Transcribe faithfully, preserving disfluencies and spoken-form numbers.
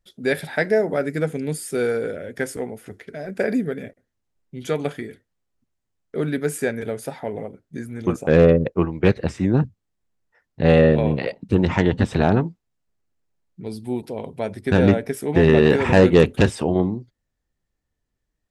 دي اخر حاجه، وبعد كده في النص آه، كاس امم افريقيا يعني تقريبا يعني. ان شاء الله خير. قول لي بس يعني لو صح ولا غلط، باذن الله أول- صح. آه، اولمبياد اثينا. اه آه، تاني حاجه كاس العالم. مظبوط. اه بعد كده تالت كاس امم، بعد آه، كده دوري حاجه ابطال. كاس امم.